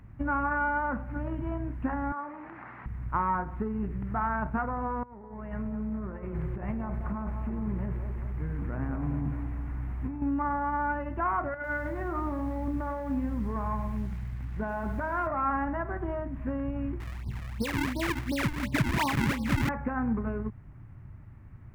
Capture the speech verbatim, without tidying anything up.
In our street in town, I seized by a fellow in the racing of costume, Mister Brown. My daughter, you know you've wronged the girl I never did see. He beat me to black and blue.